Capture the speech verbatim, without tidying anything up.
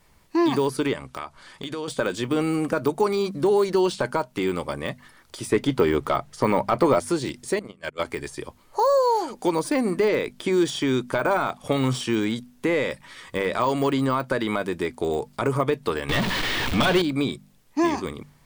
移動するやんか、うん、移動したら自分がどこにどう移動したかっていうのがね、軌跡というかその後が筋線になるわけですよ。ほう。この線で九州から本州行って、えー、青森のあたりまででこうアルファベットでねマリーミーっていう風に